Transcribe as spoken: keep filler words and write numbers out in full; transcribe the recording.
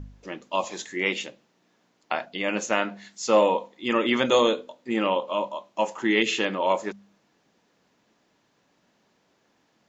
of His creation. Uh, you understand? So, you know, even though, you know, of, of creation or of His